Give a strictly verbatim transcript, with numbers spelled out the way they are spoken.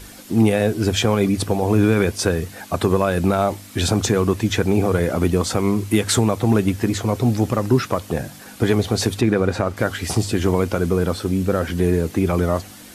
Mně ze všeho nejvíc pomohly dvě věci a to byla jedna, že jsem přijel do té Černé Hory a viděl jsem, jak jsou na tom lidi, kteří jsou na tom opravdu špatně. Protože my jsme si v těch devadesátkách všichni stěžovali, tady byly rasové vraždy, týrali nás.